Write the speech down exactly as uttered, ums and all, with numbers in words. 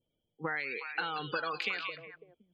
Right. Um, but on campus.